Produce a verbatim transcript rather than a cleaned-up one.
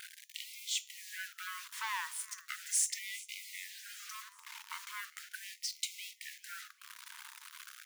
Moving very fast at the start and have the great to make it go.